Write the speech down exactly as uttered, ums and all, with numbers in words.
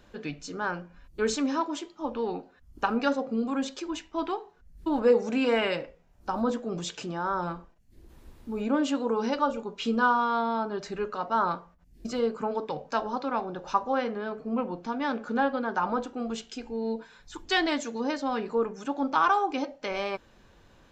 수도 있지만 열심히 하고 싶어도 남겨서 공부를 시키고 싶어도 또 왜 우리 애 나머지 공부 시키냐 뭐 이런 식으로 해가지고 비난을 들을까봐 이제 그런 것도 없다고 하더라고. 근데 과거에는 공부를 못하면 그날그날 나머지 공부 시키고 숙제 내주고 해서 이거를 무조건 따라오게 했대.